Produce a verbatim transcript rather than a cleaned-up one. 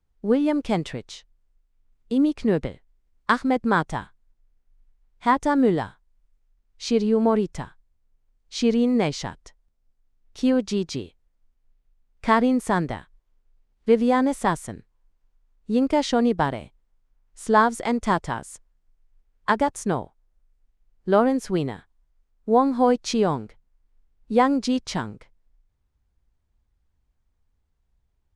William Kentridge, Imi Knöbel, Ahmed Mata, Herta Müller, Shiryu Morita, Shirin Neshat, Q Gigi, Karin Sander, Viviane Sassen, Yinka Shonibare, Slavs and Tatars, Agat Snow, Lawrence Weiner, Wong Hoi Cheong, Yang Ji Chung.